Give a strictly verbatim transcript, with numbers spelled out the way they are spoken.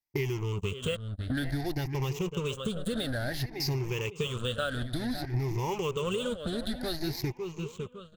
Et le long des quais, le bureau d'information touristique déménage. Son nouvel accueil ouvrira le douze novembre dans les locaux du poste de secours.